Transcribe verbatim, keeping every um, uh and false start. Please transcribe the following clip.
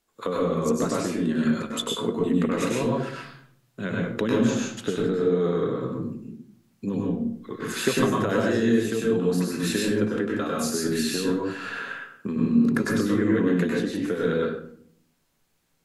за последние, там, сколько дней прошло, понял, что это, ну, все фантазии, все домыслы, все интерпретации, все конструирование каких-то